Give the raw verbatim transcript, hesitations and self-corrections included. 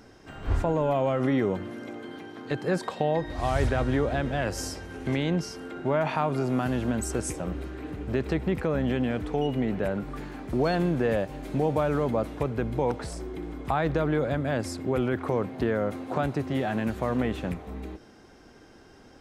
Follow our view. It is called I W M S, means Warehouses Management System. The technical engineer told me that when the mobile robot put the books, I W M S will record their quantity and information.